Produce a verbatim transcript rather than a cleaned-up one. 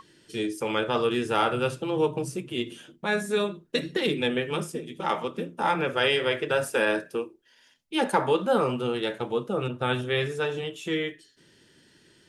que são mais valorizadas, acho que eu não vou conseguir. Mas eu tentei, né? Mesmo assim, digo, ah, vou tentar, né? Vai, vai que dá certo. E acabou dando, e acabou dando. Então, às vezes, a gente